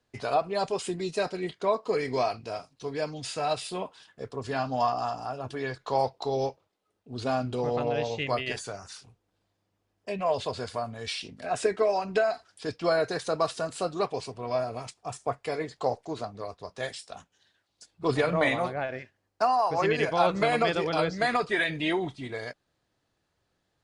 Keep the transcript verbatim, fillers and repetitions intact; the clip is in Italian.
La prima possibilità per il cocco riguarda, troviamo un sasso e proviamo a- ad aprire il cocco Come fanno le usando qualche scimmie. sasso. E non lo so se fanno le scimmie. La seconda, se tu hai la testa abbastanza dura, posso provare a, a spaccare il cocco usando la tua testa. Così Ma prova, almeno, magari. no, Così voglio mi dire, riposo, non almeno vedo ti, quello che succede. almeno ti rendi utile.